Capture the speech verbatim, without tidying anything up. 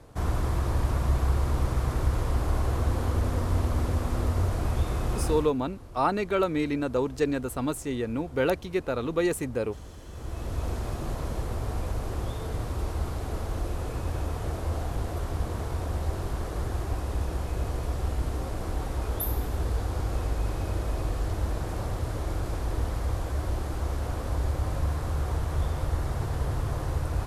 Solomon ಆನೆಗಳ ಮೇಲಿನ ದೌರ್ಜನ್ಯದ ಸಮಸ್ಯೆಯನ್ನು ಬೆಳಕಿಗೆ ತರಲು ಬಯಸಿದ್ದರು.